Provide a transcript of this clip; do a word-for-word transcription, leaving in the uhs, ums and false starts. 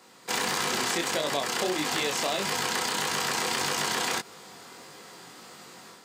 You can see it's got about forty P S I.